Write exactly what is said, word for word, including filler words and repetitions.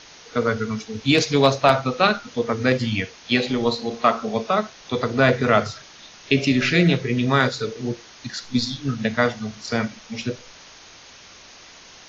сказать, что если у вас так-то так, то тогда диета. Если у вас вот так и вот так, то тогда операция. Эти решения принимаются вот эксклюзивно для каждого пациента, потому что